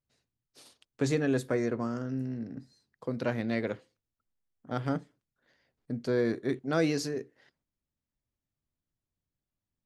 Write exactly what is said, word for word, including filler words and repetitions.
Pues sí, en el Spider-Man con traje negro. Ajá. Entonces, eh, no, y ese,